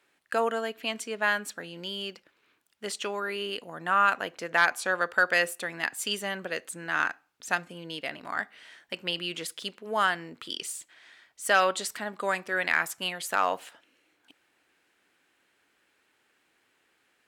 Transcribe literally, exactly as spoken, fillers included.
go to like fancy events where you need this jewelry or not? Like, did that serve a purpose during that season, but it's not something you need anymore? Like, maybe you just keep one piece. So just kind of going through and asking yourself,